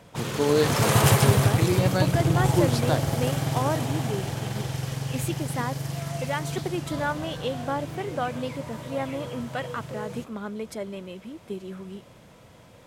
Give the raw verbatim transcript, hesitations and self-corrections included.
तो इसके लिए मैं मुकदमा पूछता है। चलने में और भी देर लगी। इसी के साथ राष्ट्रपति चुनाव में एक बार फिर दौड़ने की प्रक्रिया में उन पर आपराधिक मामले चलने में भी देरी होगी।